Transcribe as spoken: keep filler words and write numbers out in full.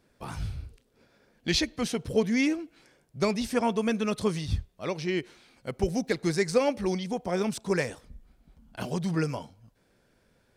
L'échec peut se produire dans différents domaines de notre vie. Alors j'ai pour vous quelques exemples au niveau, par exemple, scolaire. Un redoublement.